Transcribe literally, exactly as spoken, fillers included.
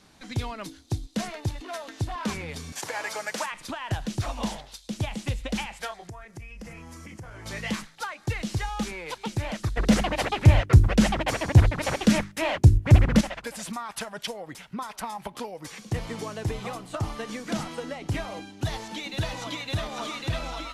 On them. Yeah. Static on the wax platter. Come on. Yes, it's the S number one D J. He turns it out like this, y'all. Yeah. This is my territory, my time for glory. If you wanna be on top, then you got to let go. Let's get it, let's get it on, get it on.